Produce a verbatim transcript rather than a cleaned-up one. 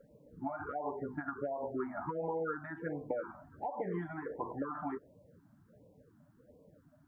what I would consider probably a homeowner edition, but I've been using it for commercially